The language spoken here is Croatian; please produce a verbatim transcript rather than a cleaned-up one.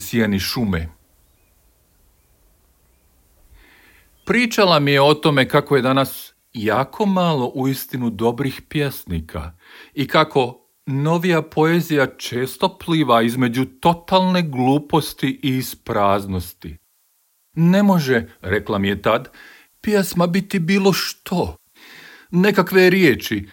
sjeni šume. Pričala mi je o tome kako je danas jako malo uistinu dobrih pjesnika i kako novija poezija često pliva između totalne gluposti i ispraznosti. Ne može, rekla mi je tad, pjesma biti bilo što. Nekakve riječi,